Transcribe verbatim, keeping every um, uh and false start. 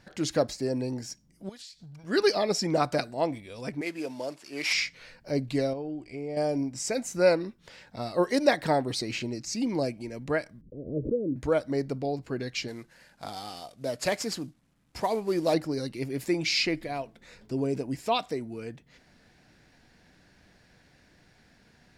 Directors Cup standings, which really honestly not that long ago, like maybe a month-ish ago. And since then, uh, or in that conversation, it seemed like, you know, Brett, Brett made the bold prediction uh, that Texas would probably likely, like if, if things shake out the way that we thought they would,